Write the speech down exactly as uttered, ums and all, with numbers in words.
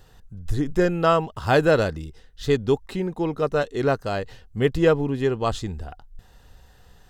ধৃতের নাম হায়দার আলী। সে দক্ষিণ কলকাতা এলাকায় মেটিয়াবুরুজের বাসিন্দা